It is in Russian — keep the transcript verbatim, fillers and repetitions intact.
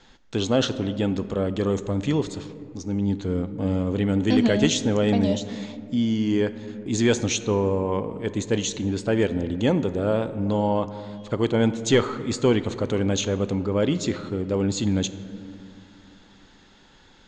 Ты же знаешь эту легенду про героев-панфиловцев, знаменитую, э, времен Великой угу, Отечественной войны. Конечно. И известно, что это исторически недостоверная легенда, да, но в какой-то момент тех историков, которые начали об этом говорить, их довольно сильно начали